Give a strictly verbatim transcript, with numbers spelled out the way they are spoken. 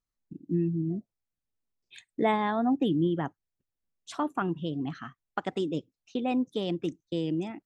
อือฮึ แล้วน้องตีมีแบบชอบฟังเพลงไหมคะ? ปกติเด็กที่เล่นเกม ติดเกมเนี่ย